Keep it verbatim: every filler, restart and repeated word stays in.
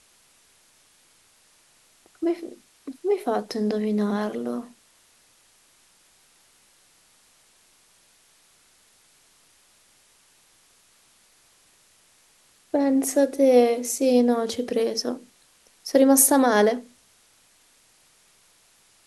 Come, come hai fatto a indovinarlo? Pensa te, sì, no, ci hai preso. Sono rimasta male.